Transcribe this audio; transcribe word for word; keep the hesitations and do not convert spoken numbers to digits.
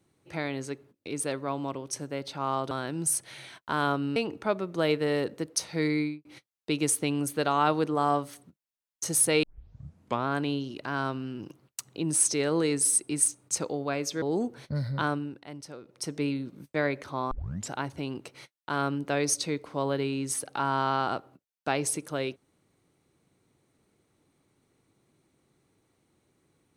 parent is a is a role model to their child. Um, I think probably the the two biggest things that I would love to see Barney um, instill is is to always rule mm-hmm. um, and to to be very kind. I think um, those two qualities are basically